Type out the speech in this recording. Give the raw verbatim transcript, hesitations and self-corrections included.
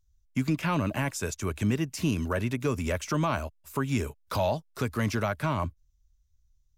you can count on access to a committed team ready to go the extra mile for you. Call, click Grainger dot com,